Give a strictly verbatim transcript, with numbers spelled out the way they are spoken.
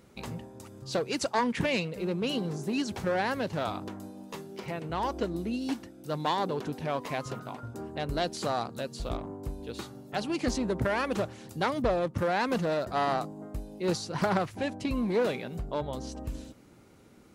So it's untrained. It means these parameters cannot lead the model to tell cats and dogs. And let's uh, let's uh, just, as we can see, the parameter number of parameter uh, is fifteen million almost.